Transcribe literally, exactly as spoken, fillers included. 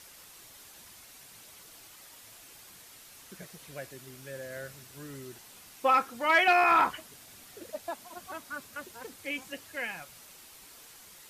Look, I just wiped in midair. Rude. Fuck right off! Piece of crap!